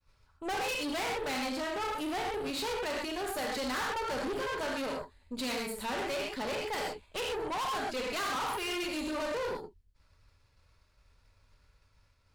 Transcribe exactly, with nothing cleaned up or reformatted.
મને event મેનેજરનો event વિષય પ્રત્યેનો સર્જનાત્મક અભિગમ ગમ્યો, જેણે સ્થળને ખરેખર એક મોક જગ્યામાં ફેરવી દીધું હતું.